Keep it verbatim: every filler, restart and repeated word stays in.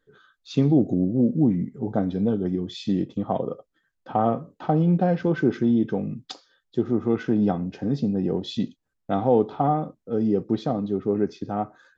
星露谷物物语，我感觉那个游戏挺好的。它它应该说是是一种，就是说是养成型的游戏，然后它呃也不像就是说是其他